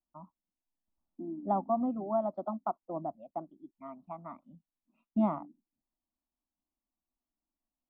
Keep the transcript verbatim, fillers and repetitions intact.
เนาะเราก็ไม่รู้ว่าเราจะต้องปรับตัวแบบนี้กันไปอีกนานแค่ไหนเนี่ย